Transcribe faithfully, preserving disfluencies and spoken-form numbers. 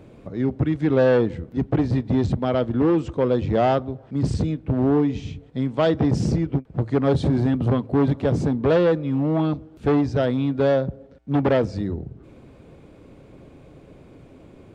e o privilégio de presidir esse maravilhoso colegiado, me sinto hoje envaidecido, porque nós fizemos uma coisa que Assembleia nenhuma fez ainda no Brasil.